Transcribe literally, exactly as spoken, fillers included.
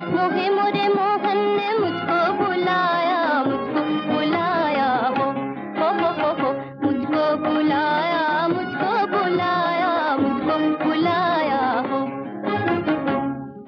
मोहे मोरे मोहन ने मुझको बुलाया, मुझको बुलाया हो हो हो हो हो, मुझको बुलाया, मुझको बुलाया, मुझको बुलाया हो।